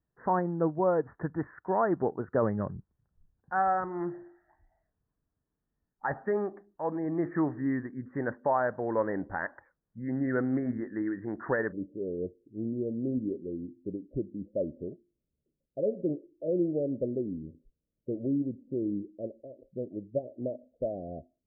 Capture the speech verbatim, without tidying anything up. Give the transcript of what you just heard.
find the words to describe what was going on? Um, I think on the initial view that you'd seen a fireball on impact, you knew immediately it was incredibly serious. You knew immediately that it could be fatal. I don't think anyone believed that we would see an accident with that much fire